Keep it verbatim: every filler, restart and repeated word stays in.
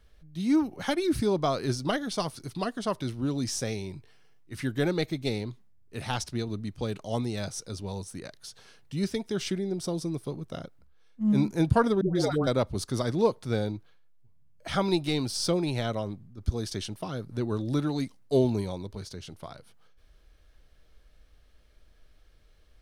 Do you, how do you feel about, is Microsoft, if Microsoft is really saying, if you're going to make a game, it has to be able to be played on the S as well as the X. Do you think they're shooting themselves in the foot with that? Mm. And and part of the reason I brought that up was because I looked then how many games Sony had on the PlayStation five that were literally only on the PlayStation five.